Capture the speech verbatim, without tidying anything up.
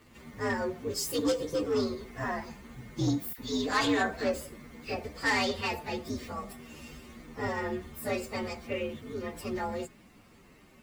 uh, which significantly uh, beats the audio output that the Pi has by default. Um, so I just found that for, you know, ten dollars.